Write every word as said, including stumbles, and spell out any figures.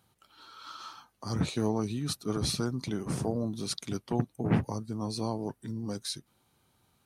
Archaeologists recently found the skeleton of a dinosaur in Mexico.